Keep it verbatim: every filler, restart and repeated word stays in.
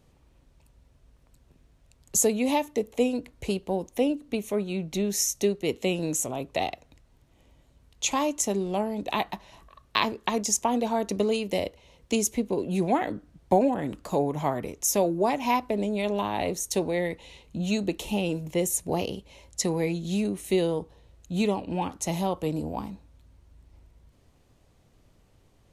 So you have to think, people, think before you do stupid things like that. Try to learn. I, I, I just find it hard to believe that these people, you weren't born cold-hearted. So what happened in your lives to where you became this way, to where you feel you don't want to help anyone?